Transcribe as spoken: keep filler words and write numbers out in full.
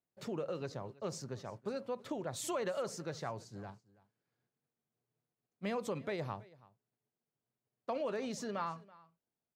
吐了二个小二十个小时，不是说吐了，睡了二十个小时啊，没有准备好，懂我的意思吗？